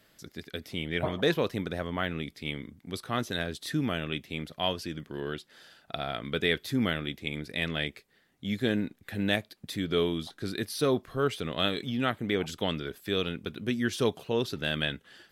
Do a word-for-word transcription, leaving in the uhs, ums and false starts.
a, a team. They don't have a baseball team, but they have a minor league team. Wisconsin has two minor league teams, obviously the Brewers, um, but they have two minor league teams, and like you can connect to those because it's so personal. Uh, you're not going to be able to just go onto the field, and but but you're so close to them, and